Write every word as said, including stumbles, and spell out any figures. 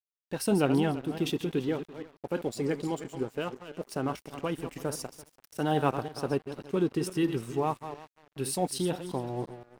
Personne ne va venir toquer chez toi et te dire en fait on sait exactement ce que tu dois faire, pour que ça marche pour toi, il faut que tu fasses ça. Ça n'arrivera pas. Ça va être à toi de tester, de voir, de sentir quand